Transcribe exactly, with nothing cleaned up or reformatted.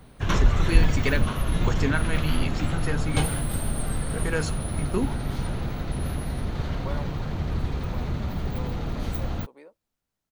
Es estúpido ni siquiera cuestionarme mi existencia, así que prefiero eso. ¿Y tú?